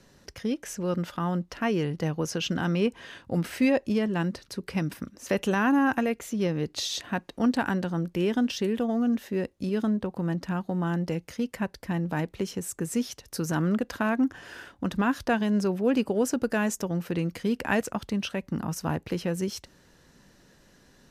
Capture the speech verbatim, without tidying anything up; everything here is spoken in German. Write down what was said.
Kriegs wurden Frauen Teil der russischen Armee, um für ihr Land zu kämpfen. Svetlana Alexievich hat unter anderem deren Schilderungen für ihren Dokumentarroman »Der Krieg hat kein weibliches Gesicht« zusammengetragen und macht darin sowohl die große Begeisterung für den Krieg als auch den Schrecken aus weiblicher Sicht